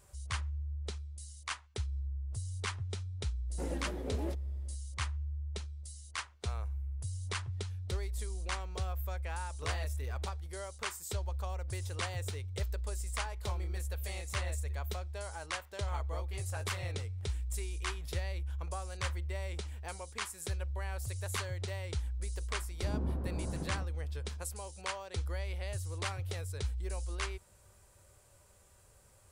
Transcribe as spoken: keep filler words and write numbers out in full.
I blast it. I pop your girl pussy, so I call the bitch elastic. If the pussy's tight, call me Mister Fantastic. I fucked her, I left her, heartbroken, Titanic. T E J, I'm ballin' every day. Emerald pieces in the brown stick, that's third day. Beat the pussy up, then eat the Jolly Rancher. I smoke more than gray heads with lung cancer. You don't believe?